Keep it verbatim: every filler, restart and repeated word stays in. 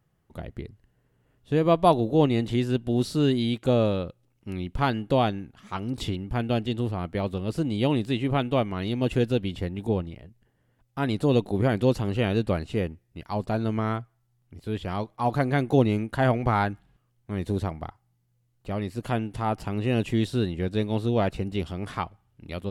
改变。所以要不要抱股过年，其实不是一个你判断行情、判断进出场的标准，而是你用你自己去判断嘛，你有没有缺这笔钱去过年？啊，你做的股票，你做长线还是短线？你凹单了吗？你是不是想要凹看看过年开红盘？那你出场吧。只要你是看它长线的趋势，你觉得这间公司未来前景很好，你要做